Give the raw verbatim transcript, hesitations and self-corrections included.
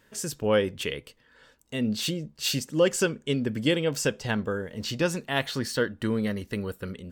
this boy Jake, and she she likes him in the beginning of September, and she doesn't actually start doing anything with him